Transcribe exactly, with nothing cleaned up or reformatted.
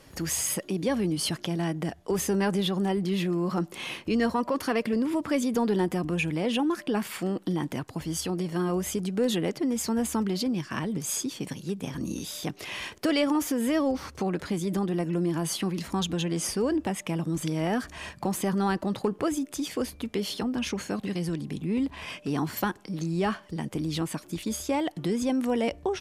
Tous et bienvenue sur CALAD. Au sommaire du journal du jour, une rencontre avec le nouveau président de l'Inter-Beaujolais, Jean-Marc Lafont. L'interprofession des vins A O C du Beaujolais tenait son assemblée générale le six février dernier. Tolérance zéro pour le président de l'agglomération Villefranche-Beaujolais-Saône, Pascal Ronzière, concernant un contrôle positif aux stupéfiants d'un chauffeur du réseau Libellule. Et enfin, l'I A, l'intelligence artificielle, deuxième volet aujourd'hui.